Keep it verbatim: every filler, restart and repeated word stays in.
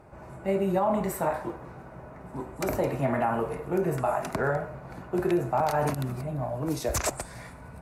Baby, y'all need to stop. Let's take the camera down a little bit. Look at this body, girl. Look at this body. Hang on, let me show you.